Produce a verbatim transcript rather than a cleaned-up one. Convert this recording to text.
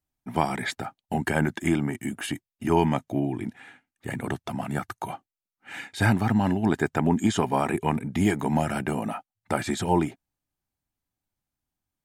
Vaarista on käynyt ilmi yksi, joo mä kuulin, jäin odottamaan jatkoa. Sähän varmaan luulet, että mun isovaari on Diego Maradona, tai siis oli.